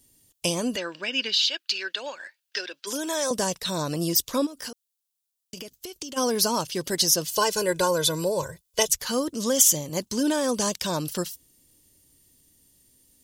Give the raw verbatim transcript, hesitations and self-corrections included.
And they're ready to ship to your door. Go to Blue Nile dot com and use promo code to get fifty dollars off your purchase of five hundred dollars or more. That's code LISTEN at Blue Nile dot com for